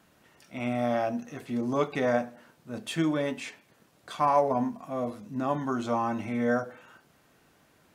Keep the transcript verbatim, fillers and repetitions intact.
And if you look at the two inch column of numbers on here,